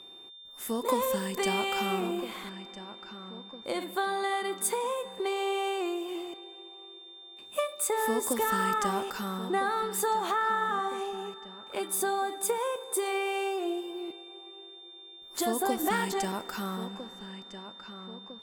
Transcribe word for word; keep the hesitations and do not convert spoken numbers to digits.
Vocalfy dot com. If I let it take me into Vocalfy dot com. Now I'm so high, it's so addicting. Just like magic. Vocalfy dot com.